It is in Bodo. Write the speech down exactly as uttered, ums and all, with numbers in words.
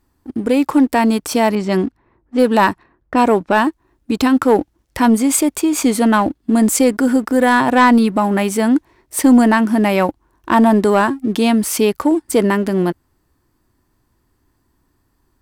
ब्रै घन्टानि थियारिजों, जेब्ला कारप'भा बिथांखौ थामजिसेथि सिजनाव मोनसे गोहोगोरा रानी बावनायजों सोमोनांहोनायाव आनन्दआ गेम सेखौ जेन्नांदोंमोन।